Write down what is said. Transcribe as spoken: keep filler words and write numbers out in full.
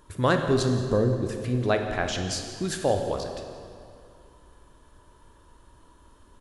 If my bosom burned with fiend-like passions, whose fault was it?